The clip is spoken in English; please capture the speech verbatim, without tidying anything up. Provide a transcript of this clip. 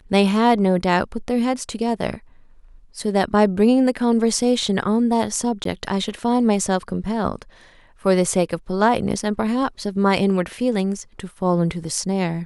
They had, no doubt, put their heads together, so that by bringing the conversation on that subject I should find myself compelled, for the sake of politeness and perhaps of my inward feelings, to fall into the snare.